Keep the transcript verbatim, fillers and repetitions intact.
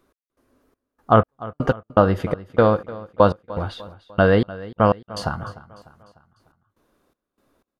El contra de l'edificació és dues aigües, una d'elles sobre la façana.